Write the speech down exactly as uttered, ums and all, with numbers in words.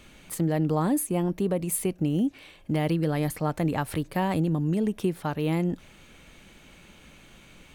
sembilan belas yang tiba di Sydney dari wilayah selatan di Afrika ini memiliki varian